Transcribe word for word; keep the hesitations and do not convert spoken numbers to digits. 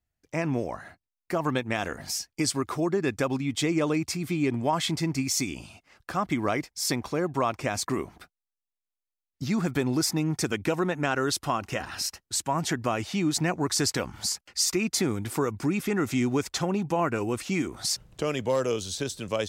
and more. Government Matters is recorded at W J L A T V in Washington, D C Copyright Sinclair Broadcast Group. You have been listening to the Government Matters podcast, sponsored by Hughes Network Systems. Stay tuned for a brief interview with Tony Bardo of Hughes. Tony Bardo is Assistant Vice